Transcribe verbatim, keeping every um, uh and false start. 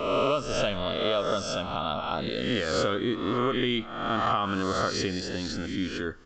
Runs the same one. Yeah, it runs the same kind of idea. Yeah, so it, it would be uncommon to start seeing these things in the future.